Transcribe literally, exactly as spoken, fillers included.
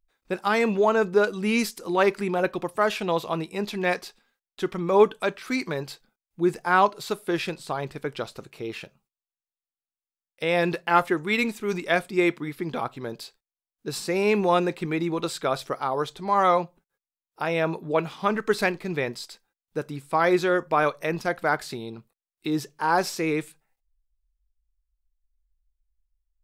then I am one of the least likely medical professionals on the internet to promote a treatment without sufficient scientific justification. And after reading through the F D A briefing document, the same one the committee will discuss for hours tomorrow, I am one hundred percent convinced that the Pfizer-BioNTech vaccine is as safe